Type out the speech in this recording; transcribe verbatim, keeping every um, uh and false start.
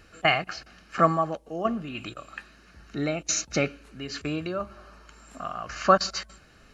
text from our own video. Let's check this video. Uh, first